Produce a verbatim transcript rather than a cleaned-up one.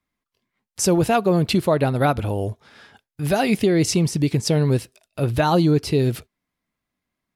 So without going too far down the rabbit hole, value theory seems to be concerned with evaluative